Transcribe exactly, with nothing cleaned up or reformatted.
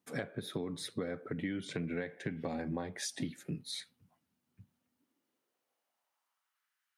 episodes were produced and directed by Mike Stephens.